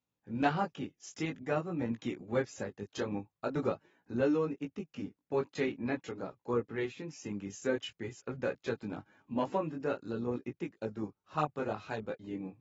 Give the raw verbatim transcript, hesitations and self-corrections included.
ꯅꯍꯥꯛꯀꯤ ꯁ꯭ꯇꯦꯠ ꯒꯚꯔꯟꯃꯦꯟꯠꯀꯤ ꯋꯦꯕꯁꯥꯏꯠꯇ ꯆꯪꯎ ꯑꯗꯨꯒ ꯂꯂꯣꯟ ꯏꯇꯤꯛꯀꯤ ꯄꯣꯠꯆꯩ ꯅꯠꯇ꯭ꯔꯒ ꯀꯣꯔꯄꯣꯔꯦꯁꯟꯁꯤꯡꯒꯤ ꯁꯔꯆ ꯄꯦꯖ ꯑꯗꯨꯗ ꯆꯠꯇꯨꯅ ꯃꯐꯝꯗꯨꯗ ꯂꯂꯣꯟ ꯏꯇꯤꯛ ꯑꯗꯨ ꯍꯥꯞꯄꯔꯥ ꯍꯥꯏꯕ ꯌꯦꯡꯎ꯫